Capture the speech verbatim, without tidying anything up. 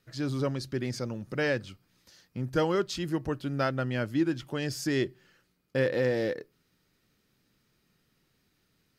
Jesus é uma experiência num prédio. Então eu tive oportunidade na minha vida de conhecer é, é,